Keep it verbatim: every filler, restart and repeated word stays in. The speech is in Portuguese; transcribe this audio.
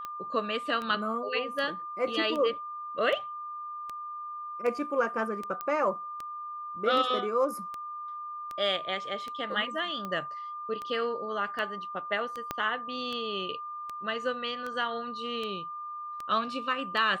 O começo é uma Nossa. coisa é e tipo... aí... De... Oi? É tipo La Casa de Papel? Bem uh... misterioso? É, acho que é mais ainda. Porque o, o La Casa de Papel, você sabe mais ou menos aonde, aonde vai dar,